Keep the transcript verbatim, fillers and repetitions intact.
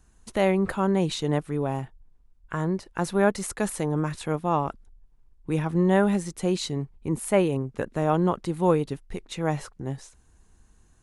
their incarnation everywhere. And, as we are discussing a matter of art, we have no hesitation in saying that they are not devoid of picturesqueness.